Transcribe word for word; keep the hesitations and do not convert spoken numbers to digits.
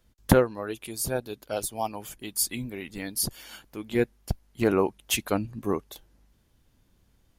Turmeric is added as one of its ingredients to get yellow chicken broth.